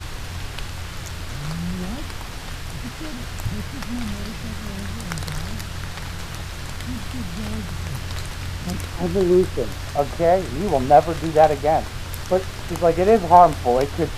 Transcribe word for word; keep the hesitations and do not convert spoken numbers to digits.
Evolution, okay? You will never do that again. But she's like, it is harmful. It could